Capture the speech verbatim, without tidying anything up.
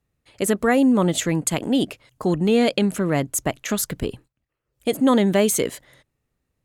is a brain monitoring technique called near-infrared spectroscopy. It's non-invasive,